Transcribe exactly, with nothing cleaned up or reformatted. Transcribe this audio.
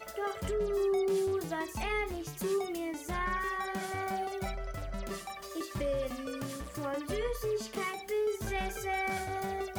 Doch du sollst ehrlich zu mir sein. Ich bin von Süßigkeit besessen.